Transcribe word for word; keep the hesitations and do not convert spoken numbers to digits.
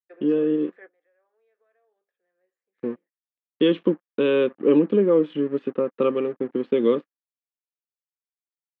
E aí. Sim. E aí, tipo, é, é muito legal isso de você estar trabalhando com o que você gosta.